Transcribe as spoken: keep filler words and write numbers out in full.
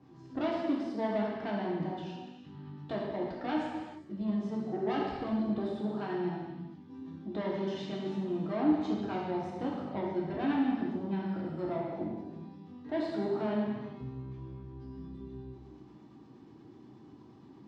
W prostych słowach kalendarz to podcast w języku łatwym do słuchania. Dowiesz się z niego ciekawostek o wybranych dniach w roku. Posłuchaj.